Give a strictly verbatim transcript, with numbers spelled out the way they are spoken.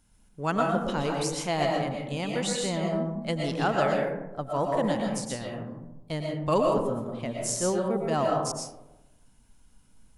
One of the pipes had an amber stem and the other a vulcanite stem, and both of them had silver belts.